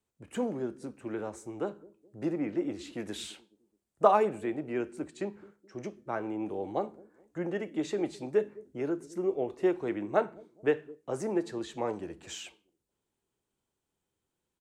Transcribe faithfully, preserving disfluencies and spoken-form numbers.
Bütün bu yaratıcılık türleri aslında birbiriyle ilişkilidir. Daha iyi düzeyinde bir yaratıcılık için çocuk benliğinde olman, gündelik yaşam içinde yaratıcılığını ortaya koyabilmen ve azimle çalışman gerekir.